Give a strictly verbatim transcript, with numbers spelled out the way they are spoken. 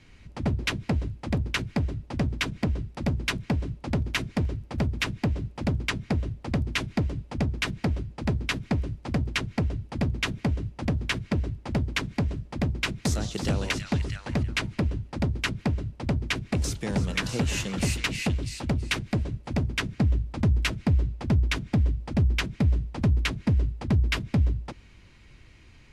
Psychedelic experimentation.